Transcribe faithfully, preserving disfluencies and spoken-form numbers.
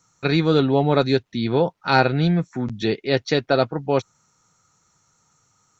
All'arrivo dell'uomo radioattivo, Arnim fugge e accetta la proposta